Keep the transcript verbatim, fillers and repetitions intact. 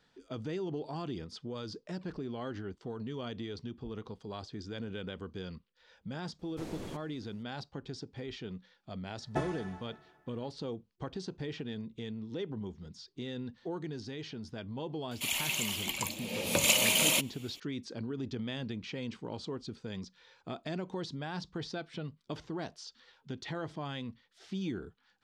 available audience was epically larger for new ideas, new political philosophies than it had ever been. Mass political parties and mass participation, uh, mass voting, but but also participation in, in labor movements, in organizations that mobilize the passions of, of people, and taking to the streets and really demanding change for all sorts of things. Uh, and of course, mass perception of threats, the terrifying fear